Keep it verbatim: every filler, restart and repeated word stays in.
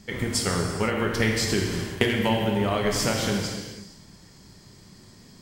tickets or whatever it takes to get involved in the August sessions.